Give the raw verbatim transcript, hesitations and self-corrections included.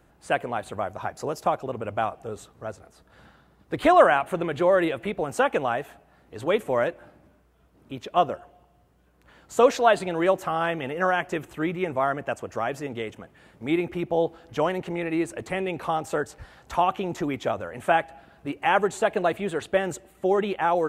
Second Life survived the hype. So let's talk a little bit about those residents. The killer app for the majority of people in Second Life is, wait for it, each other. Socializing in real time in an interactive three D environment, that's what drives the engagement. Meeting people, joining communities, attending concerts, talking to each other. In fact, the average Second Life user spends forty hours